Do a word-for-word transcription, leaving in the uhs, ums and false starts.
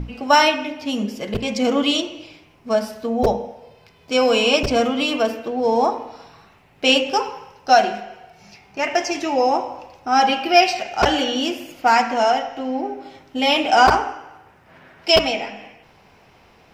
Required things એટલે કે જરૂરી વસ્તુઓ, તેઓએ જરૂરી વસ્તુઓ પેક કરી. ત્યાર પછી જુઓ, request Ali's father two land અ કેમેરા.